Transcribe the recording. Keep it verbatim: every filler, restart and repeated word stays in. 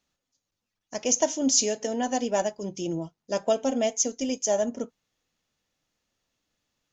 Aquesta funció té una derivada contínua, la qual permet ser utilitzada en propietats.